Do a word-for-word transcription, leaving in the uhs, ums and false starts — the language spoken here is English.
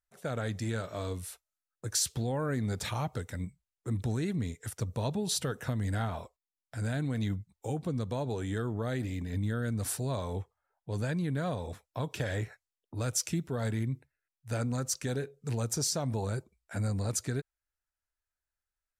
that idea of exploring the topic. And, and believe me, if the bubbles start coming out, and then when you open the bubble, you're writing and you're in the flow, well, then you know, okay, let's keep writing. Then let's get it, let's assemble it, and then let's get it.